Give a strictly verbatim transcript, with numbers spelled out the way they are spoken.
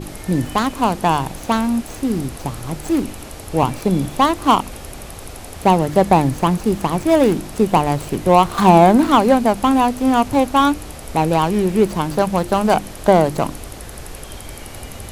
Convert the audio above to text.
米沙考的香气杂记，我是米沙考。在我这本香气杂记里，记载了许多很好用的芳疗精油配方，来疗愈日常生活中的各种